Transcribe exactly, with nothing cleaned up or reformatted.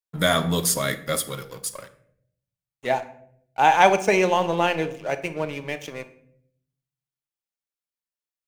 that looks like, that's what it looks like. Yeah. I, I would say along the line of, I think when you mentioned it,